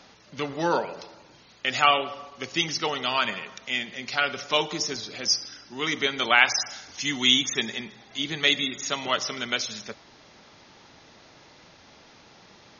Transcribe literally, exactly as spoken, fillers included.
the world and how the things going on in it. And, and kind of the focus has, has really been the last few weeks and, and even maybe somewhat some of the messages that